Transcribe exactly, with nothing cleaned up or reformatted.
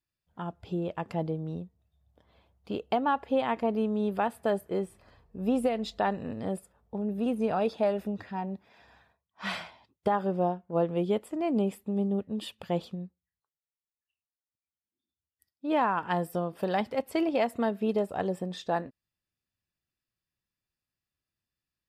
A P-Akademie. Die M A P-Akademie, was das ist, wie sie entstanden ist und wie sie euch helfen kann, darüber wollen wir jetzt in den nächsten Minuten sprechen. Ja, also vielleicht erzähle ich erstmal, wie das alles entstanden ist.